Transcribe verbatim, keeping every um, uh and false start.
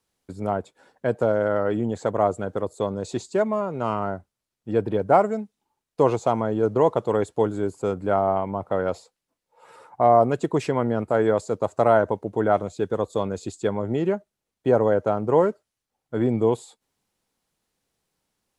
знать. Это Unix-образная операционная система на ядре Darwin. То же самое ядро, которое используется для macOS. На текущий момент iOS — это вторая по популярности операционная система в мире. Первая — это Android, Windows